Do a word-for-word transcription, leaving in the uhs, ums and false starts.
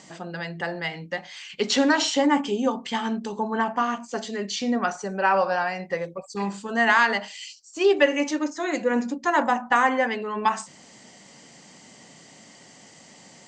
fondamentalmente. E c'è una scena che io ho pianto come una pazza, cioè nel cinema sembrava veramente che fosse un funerale. Sì, perché c'è questo che durante tutta la battaglia vengono mass